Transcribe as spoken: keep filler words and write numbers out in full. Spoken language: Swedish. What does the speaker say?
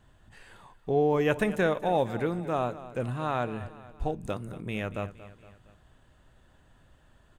Och jag tänkte avrunda den här podden med att